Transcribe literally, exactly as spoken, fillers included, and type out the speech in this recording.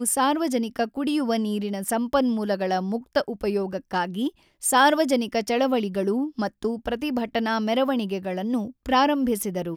ಸಾರ್ವಜನಿಕ ಕುಡಿಯುವ ನೀರಿನ ಸಂಪನ್ಮೂಲಗಳ ಮುಕ್ತ ಉಪಯೋಗಕ್ಕಾಗಿ ಸಾರ್ವಜನಿಕ ಚಳವಳಿಗಳು ಮತ್ತು ಪ್ರತಿಭಟನಾ ಮೆರವಣಿಗೆಗಳನ್ನು ಪ್ರಾರಂಭಿಸಿದರು.